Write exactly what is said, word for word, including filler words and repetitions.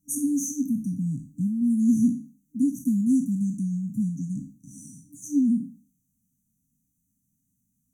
忙しいことがあんまりできていないかなという感じが